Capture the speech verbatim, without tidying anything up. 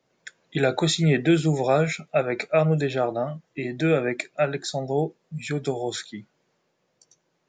Il a cosigné deux ouvrages avec Arnaud Desjardins et deux avec Alexandru Jodorowsky.